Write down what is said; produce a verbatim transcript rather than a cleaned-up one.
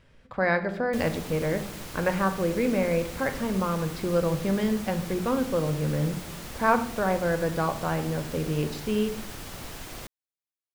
choreographer and educator. I'm a happily remarried, part-time mom of two little humans and three bonus little humans, proud thriver of adult diagnosed A D H D,